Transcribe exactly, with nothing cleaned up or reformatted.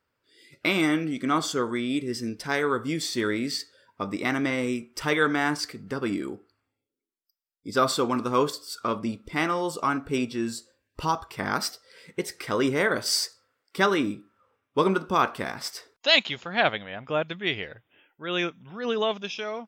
And you can also read his entire review series of the anime Tiger Mask W. He's also one of the hosts of the Panels on Pages Popcast. It's Kelly Harris. Kelly, welcome to the podcast. Thank you for having me. I'm glad to be here. Really, really love the show.